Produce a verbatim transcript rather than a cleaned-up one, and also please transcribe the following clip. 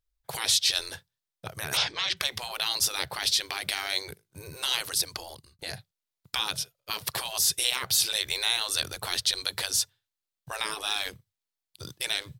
question. I mean, most people would answer that question by going, neither is important. Yeah. But, of course, he absolutely nails it, the question, because Ronaldo, you know,